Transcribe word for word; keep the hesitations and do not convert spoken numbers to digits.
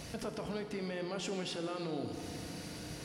את התוכנית עם משהו משלנו.